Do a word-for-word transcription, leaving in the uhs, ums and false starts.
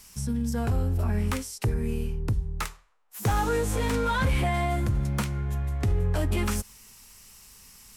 Lessons of our history. Flowers in my head, a gift.